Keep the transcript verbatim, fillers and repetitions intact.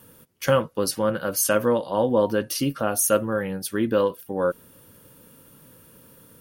"Trump" was one of several all-welded T-class submarines rebuilt for